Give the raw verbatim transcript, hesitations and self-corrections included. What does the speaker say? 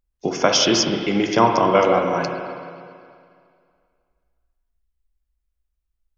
au fascisme et méfiante envers l'Allemagne.